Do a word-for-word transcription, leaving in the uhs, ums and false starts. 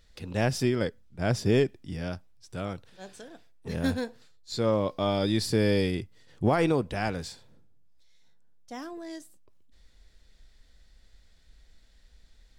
Can that say like that's it? Yeah, it's done. That's it. Yeah. So uh, you say why you know Dallas? Dallas.